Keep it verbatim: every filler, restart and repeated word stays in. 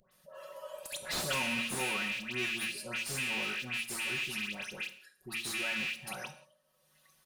Stone flooring uses a similar installation method to ceramic tile.